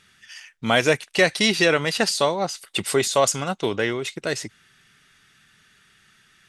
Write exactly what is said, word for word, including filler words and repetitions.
Mas é que- porque aqui geralmente é só, as- tipo, foi só a semana toda. Aí hoje que tá esse